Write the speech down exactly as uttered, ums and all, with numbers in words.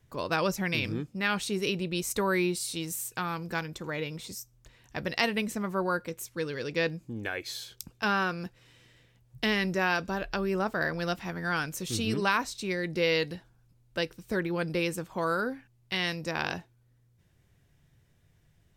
Cool. That was her name. Mm-hmm. Now she's A D B Stories. She's um, gone into writing. She's I've been editing some of her work. It's really, really good. Nice. Um, and uh, but uh, we love her and we love having her on. So she mm-hmm. last year did like the thirty-one Days of Horror, and uh,